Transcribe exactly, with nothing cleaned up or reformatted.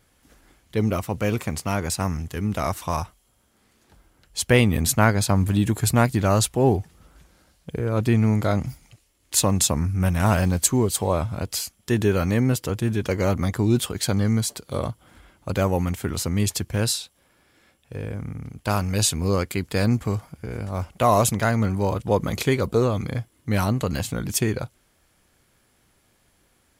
dem, der er fra Balkan, snakker sammen. Dem, der er fra Spanien, snakker sammen, fordi du kan snakke dit eget sprog. Øh, og det er nu engang sådan, som man er af natur, tror jeg. At det er det, der er nemmest, og det er det, der gør, at man kan udtrykke sig nemmest, og, og der, hvor man føler sig mest tilpas. Øh, der er en masse måder at gribe det an på, øh, og der er også en gang imellem, hvor, hvor man klikker bedre med, med andre nationaliteter.